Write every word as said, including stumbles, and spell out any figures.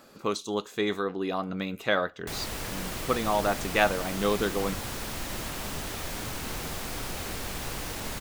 supposed to look favorably on the main characters. And putting all that together, I know they're going